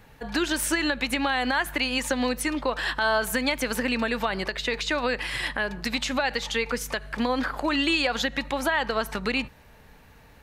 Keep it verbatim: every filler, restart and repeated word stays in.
Дуже сильно підіймає настрій і самооцінку заняття взагалі малювання. Так що, якщо ви відчуваєте, що якось так меланхолія вже підповзає до вас, то беріть